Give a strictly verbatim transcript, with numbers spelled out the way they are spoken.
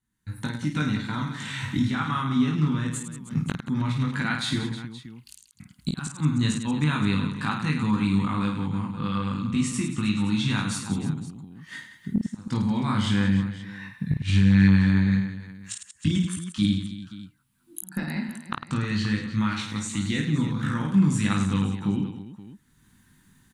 Tak ti to nechám. Ja mám jednu vec, takú možno kratšiu. Ja som dnes objavil kategóriu alebo e, disciplínu lyžiarsku. To volá, že, že speedski. Okay. A to je, že máš proste jednu rovnú zjazdovku